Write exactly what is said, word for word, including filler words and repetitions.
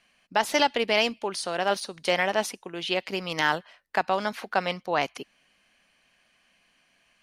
Va ser la primera impulsora del subgènere de psicologia criminal cap a un enfocament poètic.